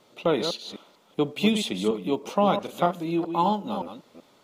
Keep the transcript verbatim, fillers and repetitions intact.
place, your beauty, your, your pride, the fact that you aren't none.